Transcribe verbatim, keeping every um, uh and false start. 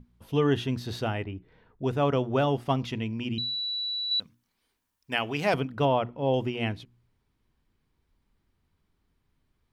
flourishing society without a well-functioning media system. Now, we haven't got all the answers.